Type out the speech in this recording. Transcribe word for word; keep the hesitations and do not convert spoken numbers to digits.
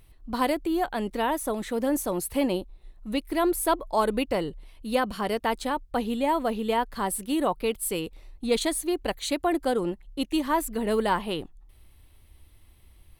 भारतीय अंतराळ संशोधन संस्थेने विक्रम सबऑर्बिटल या भारताच्या पहिल्या वहिल्या खासगी रॉकेटचे यशस्वी प्रक्षेपण करून इतिहास घडवला आहे.